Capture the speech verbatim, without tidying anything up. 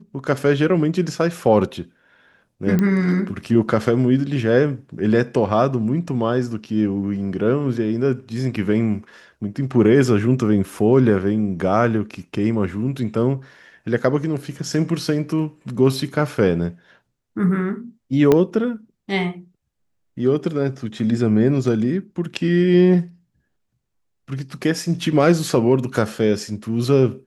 o café geralmente ele sai forte, né? Uhum. Porque o café moído ele já é, ele é torrado muito mais do que o em grãos e ainda dizem que vem muita impureza junto, vem folha, vem galho que queima junto, então ele acaba que não fica cem por cento gosto de café, né? Uhum. E outra, É. e outra, né, tu utiliza menos ali porque porque tu quer sentir mais o sabor do café, assim, tu usa